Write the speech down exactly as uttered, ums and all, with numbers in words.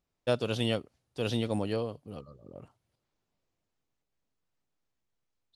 Ya, tú eres niño, tú eres niño como yo, bla, bla, bla, bla.